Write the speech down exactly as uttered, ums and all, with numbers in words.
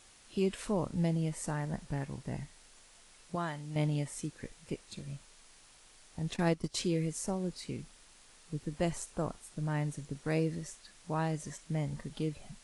He had fought many a silent battle there, won many a secret victory, and tried to cheer his solitude with the best thoughts the minds of the bravest, wisest men could give him.